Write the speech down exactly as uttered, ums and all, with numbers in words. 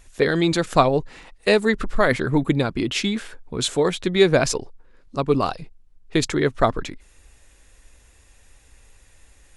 Fair means are foul. Every proprietor who could not be a chief was forced to be a vassal. Labulai, History of Property.